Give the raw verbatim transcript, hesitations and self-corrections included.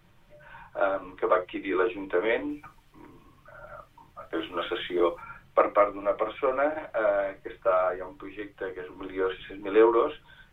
eh, que va adquirir l'Ajuntament a través d'una cessió per part d'una persona, eh, que està, hi ha un projecte que és un milió sis-cents mil euros,